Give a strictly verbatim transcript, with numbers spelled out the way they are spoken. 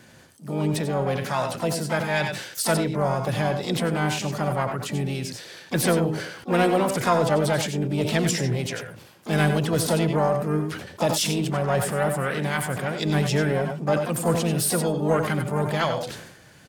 going to go away to college, places that had study abroad, that had international kind of opportunities. And so when I went off to college, I was actually going to be a chemistry major. And I went to a study abroad group that changed my life forever in Africa, in Nigeria. But unfortunately, the Civil War kind of broke out.